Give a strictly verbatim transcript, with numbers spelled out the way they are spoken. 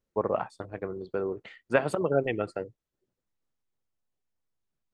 بره احسن حاجه بالنسبه لي، زي حسام غالي مثلا.